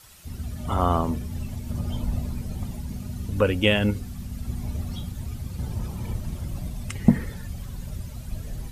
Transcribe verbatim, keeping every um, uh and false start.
Um, but again,